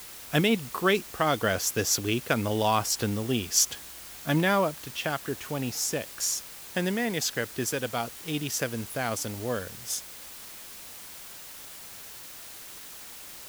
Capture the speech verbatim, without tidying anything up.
I made great progress this week on The Lost and the Least. I'm now up to chapter twenty-six, and the manuscript is at about eighty-seven thousand words.